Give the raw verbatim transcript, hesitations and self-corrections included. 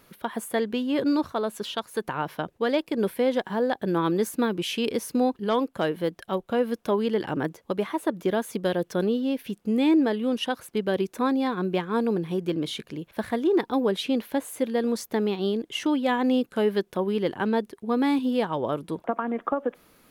الفحص سلبية إنه خلص الشخص تعافى، ولكن نفاجأ هلأ إنه عم نسمع بشيء اسمه لونج كوفيد أو كوفيد طويل الأمد. وبحسب دراسة بريطانية في اثنين مليون شخص ببريطانيا عم بيعانوا من هيدي المشكلة. فخلينا أول شيء نفسر للمستمعين شو يعني كوفيد طويل الأمد وما هي عوارضه. طبعا الكوفيد